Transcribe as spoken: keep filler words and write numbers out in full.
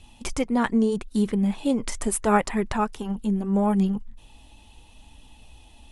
It did not need even a hint to start her talking in the morning.